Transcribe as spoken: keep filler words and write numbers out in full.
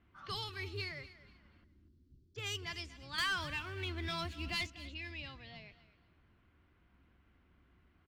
Go over here. Dang, that is loud. I don't even know if you guys can hear me over there.